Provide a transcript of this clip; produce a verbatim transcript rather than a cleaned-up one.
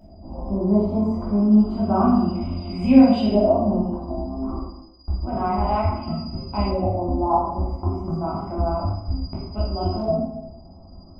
Delicious, creamy Chobani, zero sugar oat milk. When I had acne, I made up a lot of excuses not to go out. But luckily,